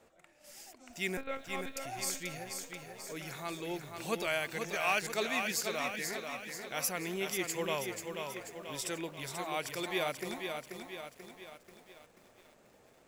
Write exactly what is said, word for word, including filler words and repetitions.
तीन हजार तीन की हिस्ट्री है और यहाँ लोग बहुत आया करते हैं। आजकल भी विजिटर आते हैं, ऐसा नहीं है कि ये छोड़ा हो, विजिटर लोग यहाँ आजकल भी आते हैं।